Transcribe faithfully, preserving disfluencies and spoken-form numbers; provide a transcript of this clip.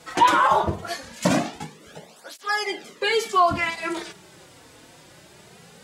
Ow! I was playing a baseball game.